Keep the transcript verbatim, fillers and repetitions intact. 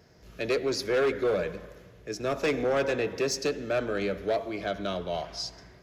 And it was very good is nothing more than a distant memory of what we have now lost.